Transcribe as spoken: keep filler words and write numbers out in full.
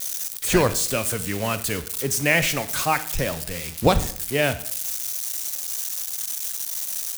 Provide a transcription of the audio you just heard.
Sure. Kind of stuff if you want to. It's National Cocktail Day. What? Yeah.